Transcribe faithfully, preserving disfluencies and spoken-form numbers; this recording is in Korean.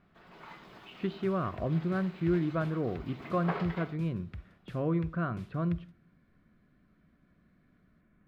취씨와 엄중한 규율 위반으로 입건 심사 중인 저우융캉 전